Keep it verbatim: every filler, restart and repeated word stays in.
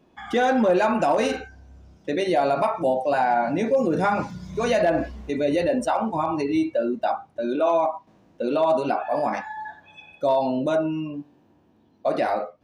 Trên mười lăm tuổi thì bây giờ là bắt buộc là nếu có người thân, có gia đình thì về gia đình sống, còn không thì đi tự tập, tự lo, tự lo, tự lập ở ngoài. Còn bên bảo trợ